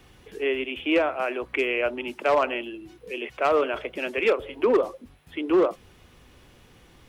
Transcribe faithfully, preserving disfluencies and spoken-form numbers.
eh, dirigía a los que administraban el, el Estado en la gestión anterior, sin duda, sin duda.